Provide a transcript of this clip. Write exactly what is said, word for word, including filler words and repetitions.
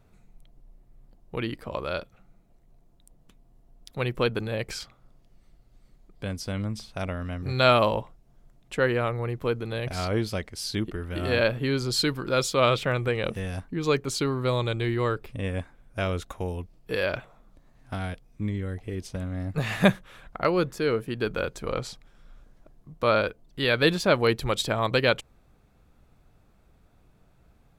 what do you call that? When he played the Knicks. Ben Simmons? I don't remember. No. Trae Young when he played the Knicks. Oh, he was like a super villain. Yeah, he was a super – that's what I was trying to think of. Yeah. He was like the super villain in New York. Yeah, that was cold. Yeah. All right, New York hates that man. I would too if he did that to us. But, yeah, they just have way too much talent. They got